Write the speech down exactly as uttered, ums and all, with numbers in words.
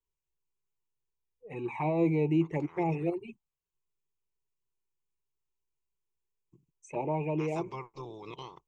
الحاجة دي تمنها غالي؟ سعرها غالي حسب يعني؟ برضو نوع.